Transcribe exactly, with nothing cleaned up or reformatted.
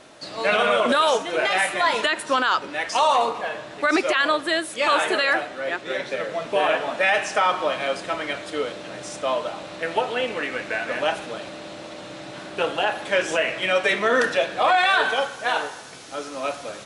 No, no, no. no. The next flight. Next one up. The next oh, okay. Where McDonald's so, is, yeah, close to there. Right, yeah. right there. But that stoplight, I was coming up to it and I stalled out. And what lane were you in, Batman? The left lane. The left lane. Because, you know, they merge at... Oh, yeah! yeah. I was in the left lane.